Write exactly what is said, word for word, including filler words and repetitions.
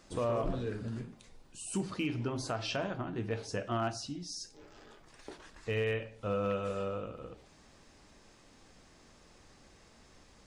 soit souffrir dans sa chair, hein, les versets un à six, et euh,